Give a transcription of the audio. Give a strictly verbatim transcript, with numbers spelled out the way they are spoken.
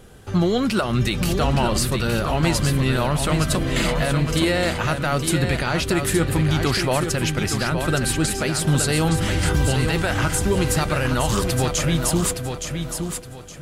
Mondlandung damals von den Amis mit Neil Armstrong und so, ähm, die hat auch zu der Begeisterung geführt von Guido Schwarz. Er ist Präsident von dem Swiss Space Museum und eben hat es nur mit selber einer Nacht, wo die Schweiz auf